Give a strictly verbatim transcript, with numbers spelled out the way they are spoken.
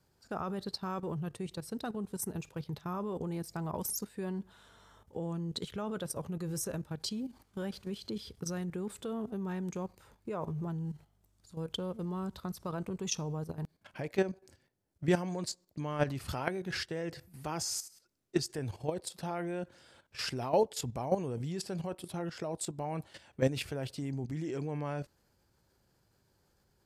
gearbeitet habe und natürlich das Hintergrundwissen entsprechend habe, ohne jetzt lange auszuführen. Und ich glaube, dass auch eine gewisse Empathie recht wichtig sein dürfte in meinem Job. Ja, und man sollte immer transparent und durchschaubar sein. Heike, wir haben uns mal die Frage gestellt, was ist denn heutzutage schlau zu bauen oder wie ist denn heutzutage schlau zu bauen, wenn ich vielleicht die Immobilie irgendwann mal